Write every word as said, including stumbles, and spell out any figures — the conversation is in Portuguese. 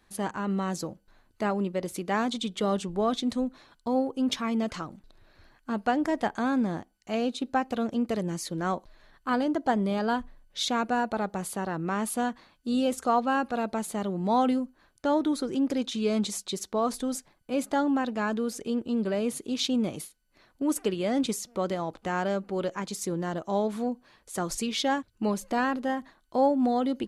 a Amazon, da Universidade de George Washington ou em Chinatown. A banca da Ana é de padrão internacional. Além da panela, chapa para passar a massa e escova para passar o molho, todos os ingredientes dispostos estão marcados em inglês e chinês. Os clientes podem optar por adicionar ovo, salsicha, mostarda ou molho picante.